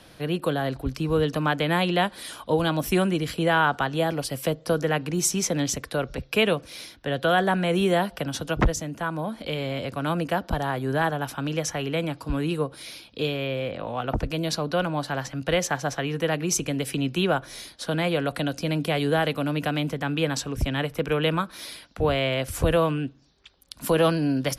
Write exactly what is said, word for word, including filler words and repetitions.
agrícola del cultivo del tomate en Aila o una moción dirigida a paliar los efectos de la crisis en el sector pesquero. Pero todas las medidas que nosotros presentamos eh, económicas para ayudar a las familias aguileñas, como digo, eh, o a los pequeños autónomos, a las empresas a salir de la crisis, que en definitiva son ellos los que nos tienen que ayudar económicamente también a solucionar este problema, pues fueron... fueron destinados